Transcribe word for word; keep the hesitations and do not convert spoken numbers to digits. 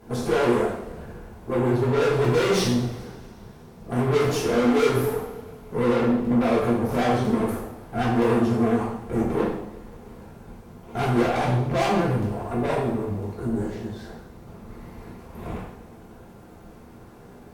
Australia, but with the reservation on which uh, live uh, about a couple thousand of Aboriginal people, and the abominable, abominable conditions.